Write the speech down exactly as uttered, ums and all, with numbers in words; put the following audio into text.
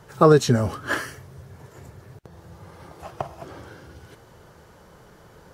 I'll let you know.